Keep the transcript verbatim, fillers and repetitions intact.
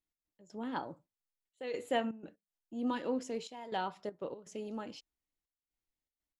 as well. So it's um you might also share laughter, but also you might